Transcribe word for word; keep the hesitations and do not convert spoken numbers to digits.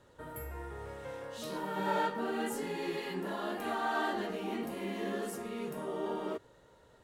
Shepherds in the Galilean hills behold.